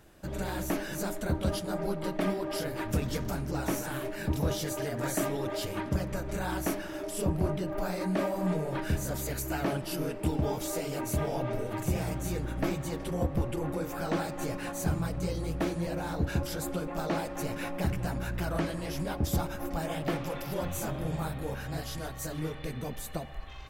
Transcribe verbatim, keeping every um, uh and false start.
Завтра точно будет лучше, выебан глаза, твой счастливый случай. В этот раз все будет по-иному. Со всех сторон чует улов, сеет злобу. Где один видит робу, другой в халате. Самодельный генерал в шестой палате. Как там, корона не жмет, все в порядке. Вот-вот за бумагу начнется лютый гоп-стоп.